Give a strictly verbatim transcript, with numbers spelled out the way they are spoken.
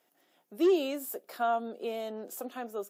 These come in sometimes those